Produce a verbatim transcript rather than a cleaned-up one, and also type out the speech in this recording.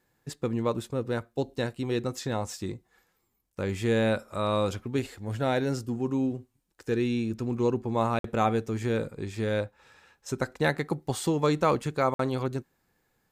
zpevňovat, už jsme pod nějakými jedna třináct. Takže uh, řekl bych, možná jeden z důvodů, který tomu dolaru pomáhá, je právě to, že, že se tak nějak jako posouvají ta očekávání ohledně